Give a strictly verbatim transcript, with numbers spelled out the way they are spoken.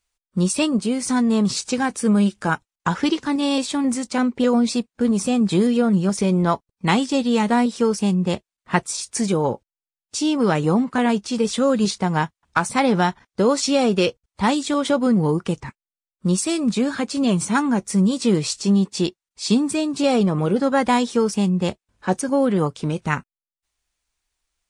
にせんじゅうさんねんしちがつむいか、アフリカネーションズチャンピオンシップにせんじゅうよん予選のナイジェリア代表戦で初出場。チームはよんからいちで勝利したが、アサレは同試合で退場処分を受けた。にせんじゅうはちねんさんがつにじゅうしちにち、親善試合のモルドバ代表戦で初ゴールを決めた。